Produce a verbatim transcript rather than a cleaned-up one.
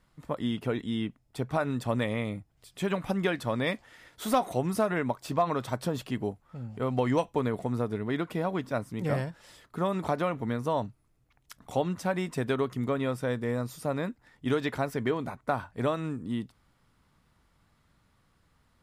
이 결, 이 재판 전에 최종 판결 전에 수사 검사를 막 지방으로 자천시키고 음. 뭐 유학 보내고 검사들을 뭐 이렇게 하고 있지 않습니까? 예. 그런 과정을 보면서 검찰이 제대로 김건희 여사에 대한 수사는 이루어질 가능성이 매우 낮다. 이런 이